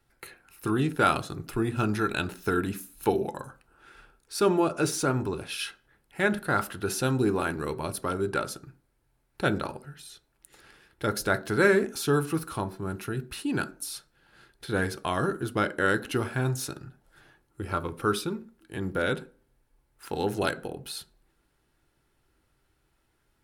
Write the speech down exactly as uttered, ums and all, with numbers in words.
three thousand three hundred thirty-four. Somewhat assemblish. Handcrafted assembly line robots by the dozen. ten dollars. Duck Stack Today, served with complimentary peanuts. Today's art is by Eric Johansson. We have a person in bed full of light bulbs.